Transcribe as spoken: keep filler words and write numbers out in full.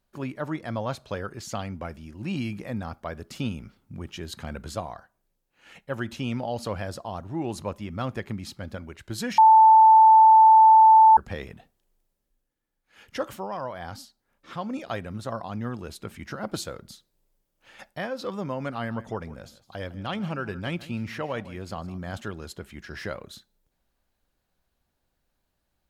Every M L S player is signed by the league and not by the team, which is kind of bizarre. Every team also has odd rules about the amount that can be spent on which position are paid. Chuck Ferraro asks, how many items are on your list of future episodes? As of the moment I am recording this, I have nine hundred nineteen show ideas on the master list of future shows.